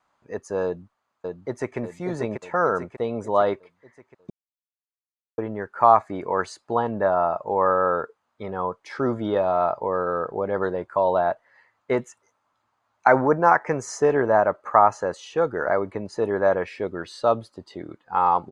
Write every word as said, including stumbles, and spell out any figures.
it's a, a it's a confusing it's a, term. It's a, Things it's like a, it's a, put in your coffee, or Splenda, or you know Truvia, or whatever they call that. It's I would not consider that a processed sugar. I would consider that a sugar substitute. Um,